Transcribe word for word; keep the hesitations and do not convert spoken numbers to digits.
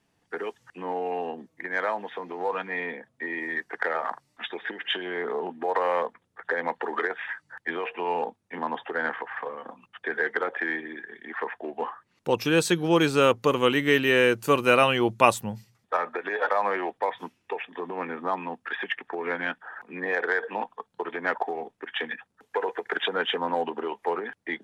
период, но генерално съм доволен и, и така щастлив, че отбора така има прогрес и защо има настроение в, в целия град и, и в клуба. Почва ли да се говори за първа лига или е твърде рано и опасно? Да, дали е рано и опасно, точната дума не знам, но при всички положения не е редно поради няколко причини. Първата причина е, че има много добри отбори и